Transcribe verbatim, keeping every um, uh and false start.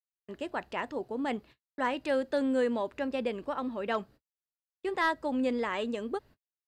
kế hoạch trả thù của mình, loại trừ từng người một trong gia đình của ông hội đồng. Chúng ta cùng nhìn lại những bức